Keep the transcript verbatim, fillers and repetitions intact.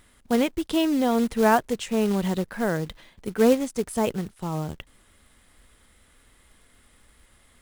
When it became known throughout the train what had occurred, the greatest excitement followed.